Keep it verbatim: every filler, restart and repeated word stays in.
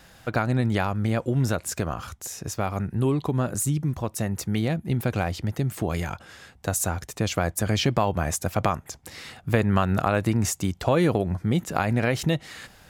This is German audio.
vergangenen Jahr mehr Umsatz gemacht. Es waren null Komma sieben Prozent mehr im Vergleich mit dem Vorjahr. Das sagt der Schweizerische Baumeisterverband. Wenn man allerdings die Teuerung mit einrechne,